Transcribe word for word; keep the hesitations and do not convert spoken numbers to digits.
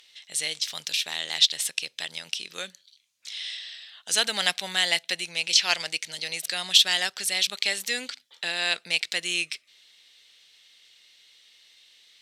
Ez egy fontos vállalás lesz a képernyőn kívül. Az Adom a napom mellett pedig még egy harmadik nagyon izgalmas vállalkozásba kezdünk, mégpedig